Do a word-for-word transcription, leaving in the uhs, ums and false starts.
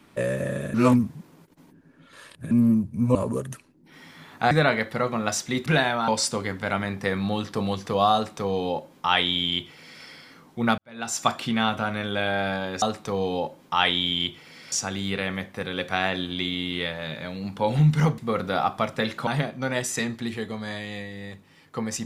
Eh, non... Howard. Considera che però con la split problema, posto che è veramente molto molto alto, hai una bella sfacchinata nel salto, hai salire, mettere le pelli, è un po' un pro board, a parte il co- non è semplice come, come si